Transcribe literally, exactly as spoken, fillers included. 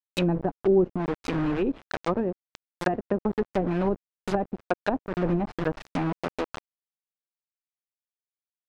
иногда очень рутинные вещи, которые дарят такое состояние. Но вот запись подкаста для меня всегда состояние.